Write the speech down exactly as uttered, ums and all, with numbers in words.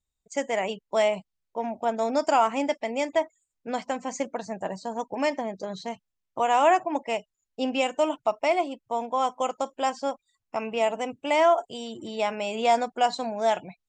etcétera. Y pues, como cuando uno trabaja independiente, no es tan fácil presentar esos documentos. Entonces, por ahora como que invierto los papeles y pongo a corto plazo cambiar de empleo y, y a mediano plazo mudarme.